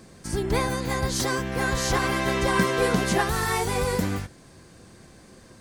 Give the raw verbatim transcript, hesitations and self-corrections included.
We never had a shotgun shot in the dark, you were driving.